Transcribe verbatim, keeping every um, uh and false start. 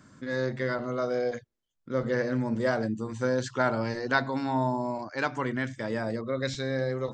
que, que ganó la de lo que es el Mundial. Entonces, claro, era como, era por inercia ya. Yo creo que ese Euro